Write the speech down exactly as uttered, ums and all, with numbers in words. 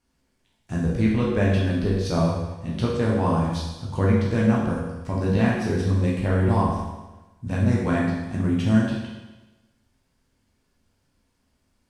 And the people of Benjamin did so, and took their wives, according to their number, from the dancers whom they carried off. Then they went and returned